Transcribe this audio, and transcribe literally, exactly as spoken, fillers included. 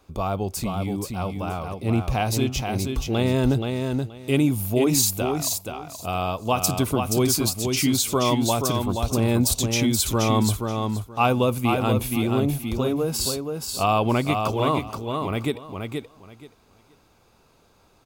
Bible to Bible you to out, you loud. out loud. Any passage, any, passage, any plan, plan, any voice any style. style. Uh, lots uh, of different lots voices, of different voices to choose from, choose lots from, of different plans, plans to choose from. To from. I love the I I'm, love feeling the I'm Feeling playlist. playlist. Uh, when I get uh, glum, when I get glum, when I get when I get